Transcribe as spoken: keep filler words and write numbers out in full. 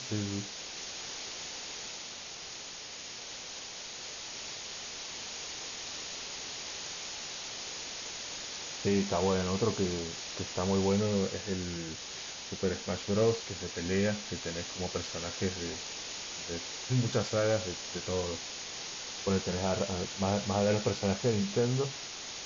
Mhm. Sí, está bueno. Otro que, que está muy bueno es el Super Smash Bros. Que se pelea, que tenés como personajes de, de muchas sagas de, de todo. Porque tenés a- a- más, más de los personajes de Nintendo